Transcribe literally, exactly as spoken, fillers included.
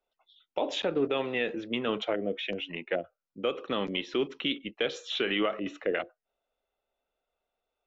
"Podszedł do mnie z miną czarnoksiężnika, dotknął mi sutki i też strzeliła iskra."